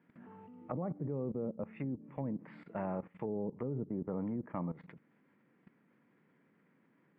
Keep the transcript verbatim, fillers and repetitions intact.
I'd like to go over a few points uh, for those of you that are newcomers to